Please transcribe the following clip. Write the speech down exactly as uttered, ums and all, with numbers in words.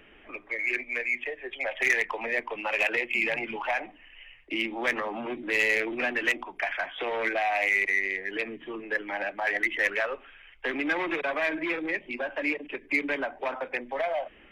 lo que bien me dices, es una serie de comedia con Margalef y Dani Luján, y bueno, muy, de un gran elenco, Casasola, eh, Lenny Sundel, María Alicia Delgado. Terminamos de grabar el viernes y va a salir en septiembre la cuarta temporada.